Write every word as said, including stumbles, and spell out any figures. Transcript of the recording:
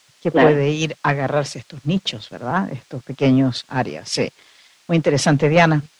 que claro. puede ir a agarrarse a estos nichos, ¿verdad? Estos pequeños áreas, sí. Muy interesante, Diana.